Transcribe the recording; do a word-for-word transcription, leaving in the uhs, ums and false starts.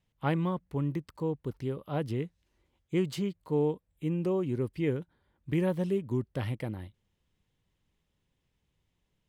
ᱟᱭᱢᱟ ᱯᱚᱱᱰᱤᱛ ᱠᱚ ᱯᱟᱹᱛᱭᱟᱹᱣᱟᱜᱼᱟ ᱡᱮ ᱤᱭᱩᱡᱷᱤ ᱠᱚ ᱤᱱᱫᱳᱼᱤᱭᱩᱨᱳᱯᱤᱭᱚ ᱵᱤᱨᱟᱹᱫᱟᱹᱞᱤ ᱜᱩᱴ ᱛᱟᱦᱮᱸ ᱠᱟᱱᱟᱭ ᱾